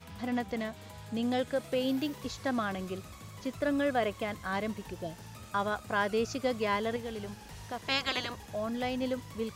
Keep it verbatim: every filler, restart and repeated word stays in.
ഉദാഹരണത്തിന്, നിങ്ങൾക്ക് പെയിന്റിംഗ് ഇഷ്ടമാണെങ്കിൽ ചിത്രങ്ങൾ വരയ്ക്കാൻ ആരംഭിക്കുക. അവ പ്രാദേശിക ഗ്യാലറികളിലും കഫേകളിലും ഓൺലൈനിലും വിൽക്കുക.